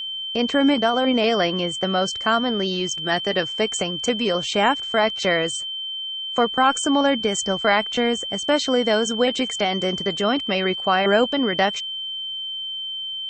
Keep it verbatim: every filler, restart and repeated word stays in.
Intramedullary nailing is the most commonly used method of fixing tibial shaft fractures. For proximal or distal fractures, especially those which extend into the joint, may require open reduction.